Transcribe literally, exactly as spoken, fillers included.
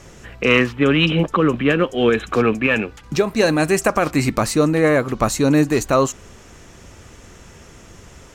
¿Es de origen colombiano o es colombiano? Jumpy, además de esta participación de agrupaciones de Estados